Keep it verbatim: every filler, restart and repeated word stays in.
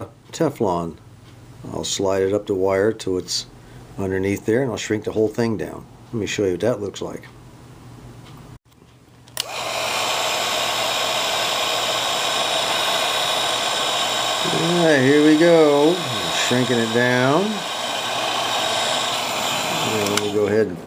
Teflon. I'll slide it up the wire till it's underneath there, and I'll shrink the whole thing down. Let me show you what that looks like. Alright, here we go. I'm shrinking it down. Let me go ahead and